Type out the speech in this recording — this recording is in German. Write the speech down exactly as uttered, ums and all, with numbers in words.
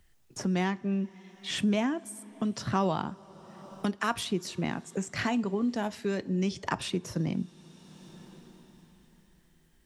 Zu merken, Schmerz und Trauer und Abschiedsschmerz ist kein Grund dafür, nicht Abschied zu nehmen.